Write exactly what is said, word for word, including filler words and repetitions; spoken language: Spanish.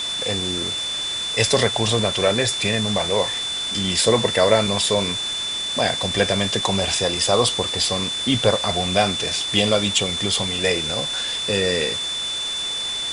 el- estos recursos naturales tienen un valor y solo porque ahora no son, bueno, completamente comercializados porque son hiperabundantes. Bien lo ha dicho incluso Milei, ¿no? Eh,